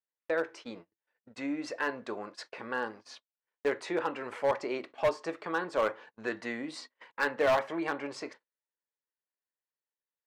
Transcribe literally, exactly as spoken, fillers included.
thirteen do's and don'ts commands. There are two hundred forty-eight positive commands, or the do's, and there are three hundred sixty